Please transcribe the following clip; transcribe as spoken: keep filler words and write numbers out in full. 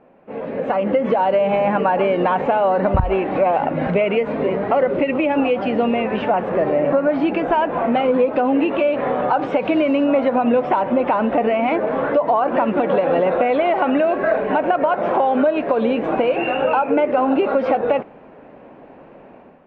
Scientist जा रहे हैं हमारे नासा और हमारी वेरियस, और फिर भी हम ये चीज़ों में विश्वास कर रहे हैं। पवर जी के साथ मैं ये कहूँगी कि अब सेकेंड इनिंग में जब हम लोग साथ में काम कर रहे हैं तो और कंफर्ट लेवल है। पहले हम लोग मतलब बहुत फॉर्मल कोलीग्स थे, अब मैं कहूँगी कुछ हद तक